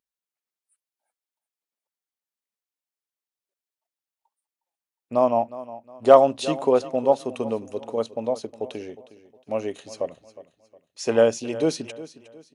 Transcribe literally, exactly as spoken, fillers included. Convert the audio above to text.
Non, non. Garantie correspondance autonome. Votre correspondance est protégée. Moi, j'ai écrit ça là. C'est la- c'est les deux, si tu